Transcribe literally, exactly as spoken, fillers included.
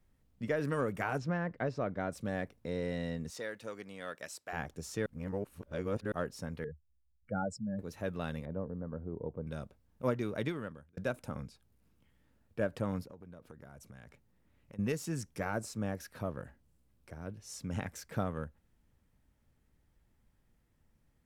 You guys remember Godsmack? I saw Godsmack in Saratoga, New York at SPAC, the Saratoga Art Center. Godsmack was headlining. I don't remember who opened up. Oh, I do. I do remember. The Deftones. Deftones opened up for Godsmack. And this is Godsmack's cover. Godsmack's cover.